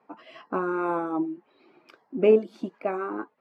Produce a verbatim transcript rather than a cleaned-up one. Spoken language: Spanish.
a Bélgica,